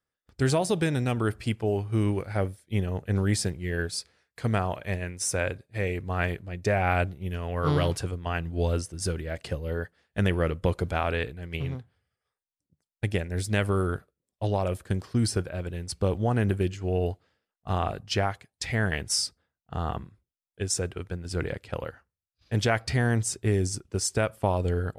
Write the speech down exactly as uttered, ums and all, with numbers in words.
There's also been a number of people who have, you know, in recent years come out and said, hey, my my dad, you know, or a mm. relative of mine was the Zodiac killer, and they wrote a book about it. And I mean, mm-hmm. again, there's never a lot of conclusive evidence, but one individual, uh, Jack Tarrance, um, is said to have been the Zodiac killer. And Jack Tarrance is the stepfather